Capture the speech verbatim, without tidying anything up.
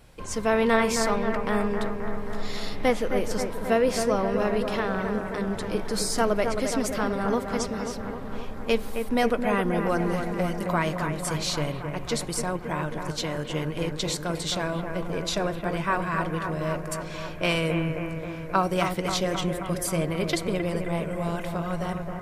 It's a very nice song, and basically it's just very slow and very calm, and it just celebrates Christmas time, and I love Christmas. If, if Millbrook Primary won the, uh, the choir competition, I'd just be so proud of the children. It'd just go to show, it'd show everybody how hard we'd worked, um, all the effort the children have put in, and it'd just be a really great reward for them.